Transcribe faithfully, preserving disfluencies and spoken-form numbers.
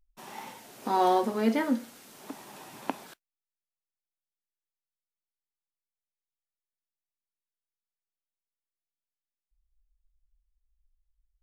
all the way down.